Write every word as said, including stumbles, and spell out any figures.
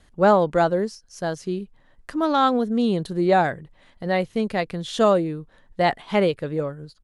"Well, brothers," says he, "come along with me into the yard, and I think I can show you that headache of yours."